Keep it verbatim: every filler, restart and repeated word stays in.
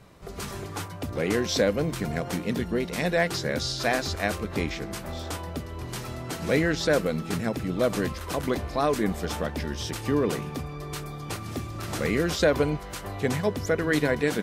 Layer seven can help you integrate and access SaaS applications. Layer seven can help you leverage public cloud infrastructures securely. Layer seven can help federate identity